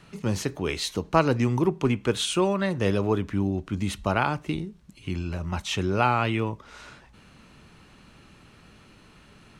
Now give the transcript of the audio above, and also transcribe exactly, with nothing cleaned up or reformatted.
Fitness è questo, parla di un gruppo di persone dai lavori più, più disparati, il macellaio,